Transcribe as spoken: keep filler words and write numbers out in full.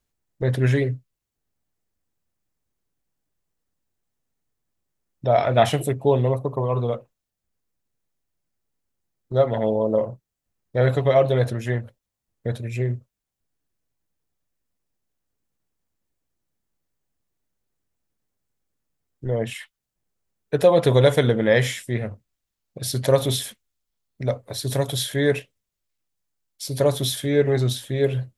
نيتروجين. ده ده عشان في الكون، انما في كوكب الارض لا. لا ما هو لا، يعني كوكب الارض نيتروجين. نيتروجين. ماشي. ايه طبقة الغلاف اللي بنعيش فيها؟ الستراتوسف لا الستراتوسفير. ستراتوسفير، ميزوسفير،